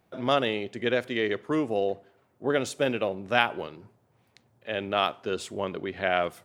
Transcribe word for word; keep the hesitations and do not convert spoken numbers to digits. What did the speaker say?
money to get F D A approval, we're going to spend it on that one and not this one that we have